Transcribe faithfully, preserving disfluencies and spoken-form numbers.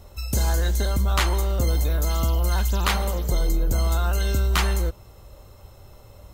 Gotta tell my wood looking on like a hoe, so you know I live.